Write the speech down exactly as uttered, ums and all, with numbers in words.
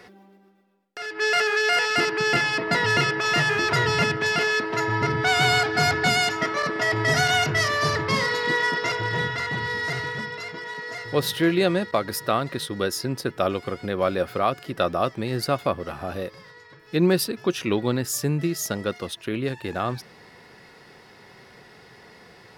Australia में पाकिस्तान के सूबे सिंध से ताल्लुक़ रखने वाले अफराद की तादाद में इजाफा हो रहा है। इनमें से कुछ लोगों ने सिंधी संगत ऑस्ट्रेलिया के नाम